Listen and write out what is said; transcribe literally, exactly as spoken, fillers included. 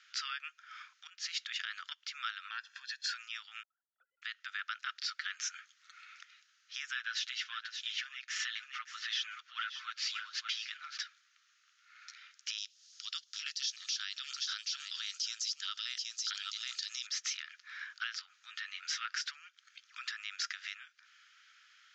erzeugen und sich durch eine optimale Marktpositionierung Wettbewerbern abzugrenzen. Hier sei das Stichwort Unique Selling Proposition oder kurz U S P genannt. Die produktpolitischen Entscheidungen und Handlungen orientieren sich dabei an den Unternehmenszielen, also Unternehmenswachstum, Unternehmensgewinn,